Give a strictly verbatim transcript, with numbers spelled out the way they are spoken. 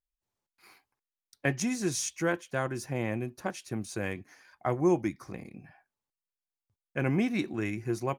And Jesus stretched out his hand and touched him, saying, I will be clean. And immediately his leprosy